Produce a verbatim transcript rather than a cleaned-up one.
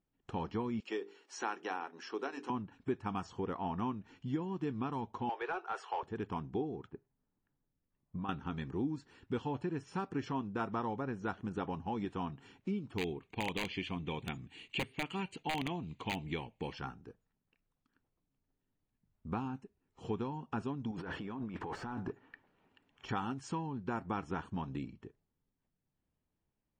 تا جایی که سرگرم شدنتان به تمسخر آنان یاد مرا کاملا از خاطرتان برد. من هم امروز به خاطر صبرشان در برابر زخم زبانهایتان اینطور پاداششان دادم که فقط آنان کامیاب باشند. بعد خدا از آن دوزخیان میپرسد: چند سال در برزخ ماندید؟